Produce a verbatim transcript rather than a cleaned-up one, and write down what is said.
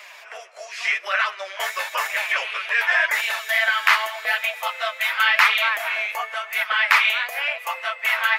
Shit without no motherfucking filter, nigga. Pills that I'm on got me fucked up in my head. Fucked up in my head. Fucked up in my